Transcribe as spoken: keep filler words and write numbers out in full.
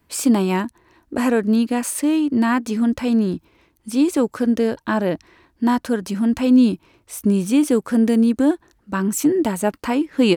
फिसिनाया भारतनि गासै ना दिहुनथायनि जि जौखोन्दो आरो नाथुर दिहुनथायनि स्निजि जौखोन्दोनिबो बांसिन दाजाबथाय होयो।